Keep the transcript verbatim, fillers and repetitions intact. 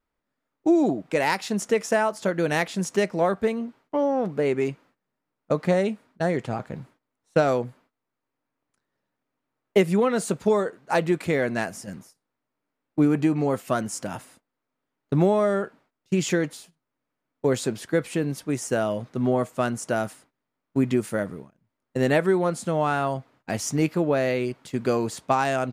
Ooh, get action sticks out. Start doing action stick LARPing. Oh, baby. Okay, now you're talking. So, if you want to support, I do care in that sense. We would do more fun stuff. The more t-shirts or subscriptions we sell, the more fun stuff we do for everyone. And then every once in a while, I sneak away to go spy on